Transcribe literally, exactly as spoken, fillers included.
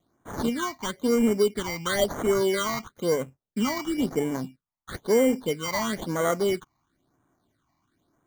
Всего какой-нибудь рыбацкую лодку. Но удивительно, сколько не раз молодой